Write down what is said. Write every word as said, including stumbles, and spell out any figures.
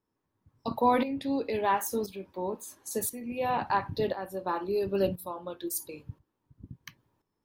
According to Erasso's reports, Cecilia acted as a valuable informer to Spain.